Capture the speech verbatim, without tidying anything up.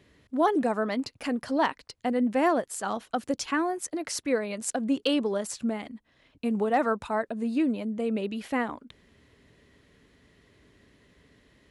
One government can collect and avail itself of the talents and experience of the ablest men, in whatever part of the Union they may be found.